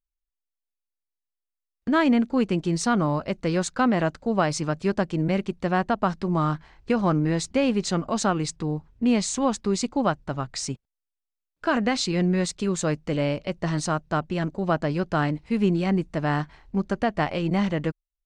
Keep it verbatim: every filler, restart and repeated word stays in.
Nainen kuitenkin sanoo, että jos kamerat kuvaisivat jotakin merkittävää tapahtumaa, johon myös Davidson osallistuu, mies suostuisi kuvattavaksi. Kardashian myös kiusoittelee, että hän saattaa pian kuvata jotain hyvin jännittävää, mutta tätä ei nähdä The